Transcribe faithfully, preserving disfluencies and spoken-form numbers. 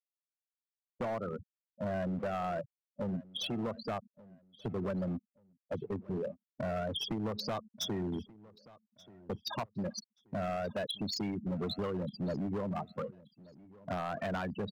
daughter, and uh, and she looks up to the women of Israel. Uh, she looks up to the toughness uh, that she sees and the resilience, and that you will not break. Uh, and I just